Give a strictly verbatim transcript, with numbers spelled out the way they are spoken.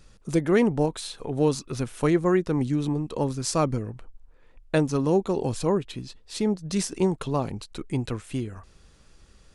The Green Box was the favorite amusement of the suburb, and the local authorities seemed disinclined to interfere.